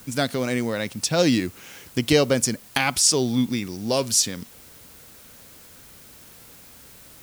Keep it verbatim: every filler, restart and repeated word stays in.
He's not going anywhere, and I can tell you that Gayle Benson absolutely loves him.